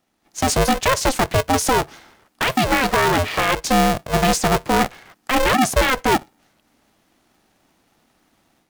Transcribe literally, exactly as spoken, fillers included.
systems of justice for people. So I think Merrick Garland had to release the report. I noticed, Matt, that